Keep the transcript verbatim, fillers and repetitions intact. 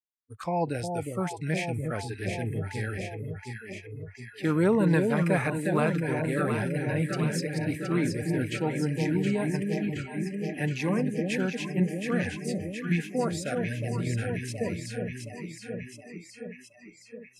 recalled as the first mission president in Bulgaria. Kirill and Nevenka had fled Bulgaria in nineteen sixty-three with their children Julia and Phoebe, and joined the church in France before settling in the United States.